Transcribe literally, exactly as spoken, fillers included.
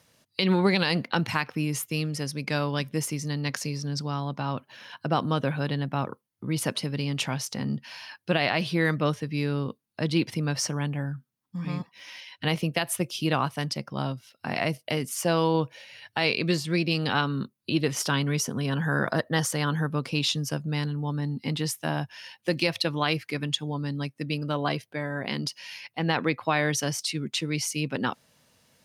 And we're going to un- unpack these themes as we go, like this season and next season as well, about about motherhood and about receptivity and trust. And but I, I hear in both of you a deep theme of surrender, mm-hmm. right? And I think that's the key to authentic love. I, I it's so I was reading um, Edith Stein recently on her an essay on her vocations of man and woman, and just the the gift of life given to woman, like the being the life bearer, and and that requires us to to receive but not